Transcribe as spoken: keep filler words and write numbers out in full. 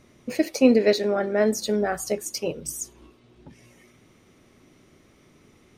fifteen Division One men's gymnastics teams.